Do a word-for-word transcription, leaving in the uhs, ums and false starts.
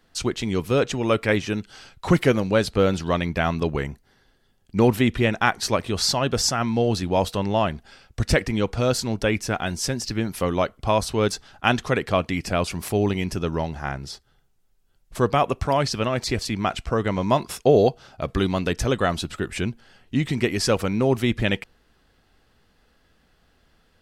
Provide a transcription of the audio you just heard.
switching your virtual location quicker than Wes Burns running down the wing. NordVPN acts like your cyber Sam Morsey whilst online, protecting your personal data and sensitive info like passwords and credit card details from falling into the wrong hands. For about the price of an I T F C match program a month or a Blue Monday Telegram subscription, you can get yourself a NordVPN account.